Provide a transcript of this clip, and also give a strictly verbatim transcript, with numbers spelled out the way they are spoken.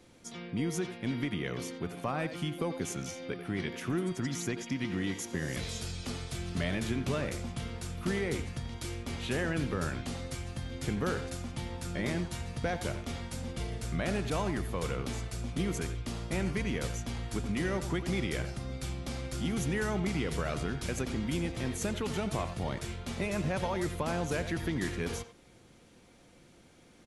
Music and videos with five key focuses that create a true three sixty degree experience. Manage and play, create, share and burn, convert, and backup. Manage all your photos, music, and videos with Nero Quick Media. Use Nero Media Browser as a convenient and central jump-off point, and have all your files at your fingertips